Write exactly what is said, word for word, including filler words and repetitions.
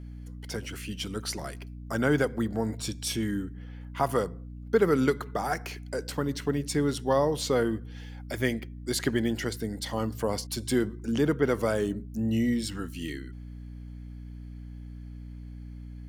potential future looks like. I know that we wanted to have a bit of a look back at twenty twenty-two as well. So I think this could be an interesting time for us to do a little bit of a news review.